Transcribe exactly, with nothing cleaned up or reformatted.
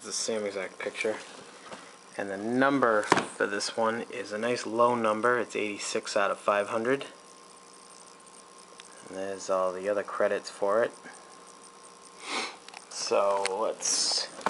It's the same exact picture. And the number for this one is a nice low number. It's eighty-six out of five hundred. And there's all the other credits for it. So let's